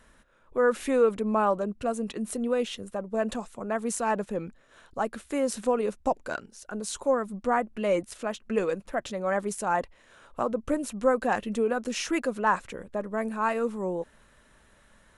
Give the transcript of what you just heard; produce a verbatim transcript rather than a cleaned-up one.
were a few of the mild and pleasant insinuations that went off on every side of him, like a fierce volley of pop-guns, and a score of bright blades flashed blue and threatening on every side, while the prince broke out into another shriek of laughter that rang high over all.